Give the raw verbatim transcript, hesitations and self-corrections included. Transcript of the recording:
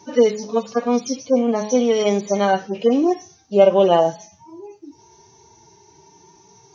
Su costa consiste en una serie de ensenadas pequeñas y arboladas.